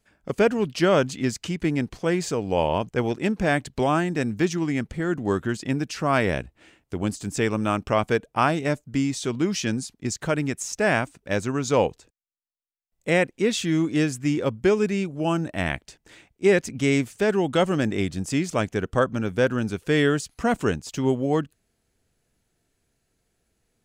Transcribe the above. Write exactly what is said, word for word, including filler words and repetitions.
A federal judge is keeping in place a law that will impact blind and visually impaired workers in the Triad. The Winston-Salem nonprofit I F B Solutions is cutting its staff as a result. At issue is the Ability One Act. It gave federal government agencies like the Department of Veterans Affairs preference to award